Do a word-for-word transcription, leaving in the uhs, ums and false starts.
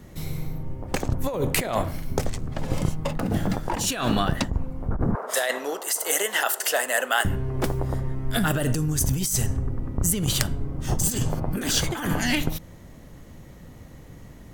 Volker. Schau mal. Dein Mut ist ehrenhaft, kleiner Mann. Aber du musst wissen, sieh mich an. Sieh mich an.